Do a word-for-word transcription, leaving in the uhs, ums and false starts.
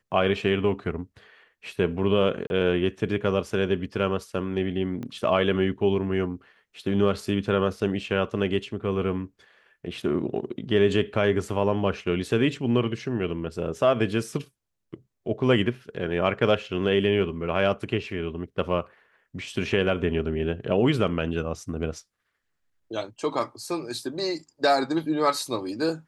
Ayrı şehirde okuyorum. İşte burada e, yeteri kadar senede bitiremezsem ne bileyim işte aileme yük olur muyum? İşte üniversiteyi bitiremezsem iş hayatına geç mi kalırım? E, İşte o gelecek kaygısı falan başlıyor. Lisede hiç bunları düşünmüyordum mesela. Sadece sırf okula gidip yani arkadaşlarımla eğleniyordum, böyle hayatı keşfediyordum. İlk defa bir sürü şeyler deniyordum yine. Ya o yüzden bence de aslında biraz. Yani çok haklısın. İşte bir derdimiz üniversite sınavıydı.